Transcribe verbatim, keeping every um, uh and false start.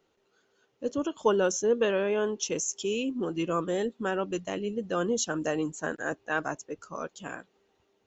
به طور خلاصه برایان چسکی مدیر عامل مرا به دلیل دانشم در این صنعت دعوت به کار کرد.